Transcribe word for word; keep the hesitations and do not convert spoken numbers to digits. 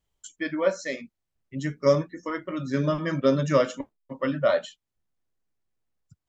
superior a cem, indicando que foi produzido uma membrana de ótima qualidade.